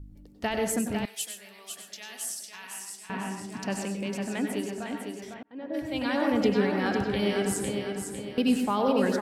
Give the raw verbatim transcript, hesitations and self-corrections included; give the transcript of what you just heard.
that is something I'm sure they will adjust as, as testing phase commences. Another thing I wanted to bring up is, is maybe followers